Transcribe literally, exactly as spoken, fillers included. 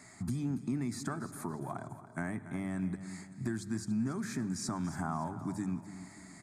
being in a startup for a while, all right? And there's this notion somehow within